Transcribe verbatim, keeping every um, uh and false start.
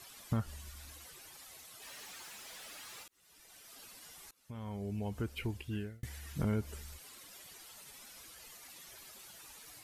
Ha, o muhabbet çok iyi. Evet.